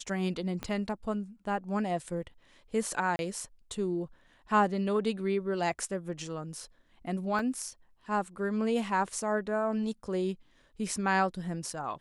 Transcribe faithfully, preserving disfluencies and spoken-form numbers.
strained and intent upon that one effort, his eyes, too, had in no degree relaxed their vigilance, and once, half grimly, half sardonically, he smiled to himself.